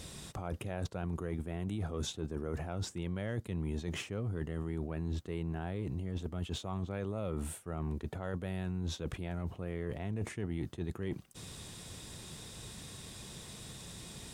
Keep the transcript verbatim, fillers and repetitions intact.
Podcast. I'm Greg Vandy, host of The Roadhouse, the American music show, heard every Wednesday night. And here's a bunch of songs I love from guitar bands, a piano player, and a tribute to the great